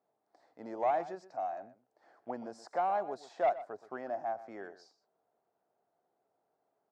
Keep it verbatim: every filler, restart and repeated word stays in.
In Elijah's time, when the sky was shut for three and a half years,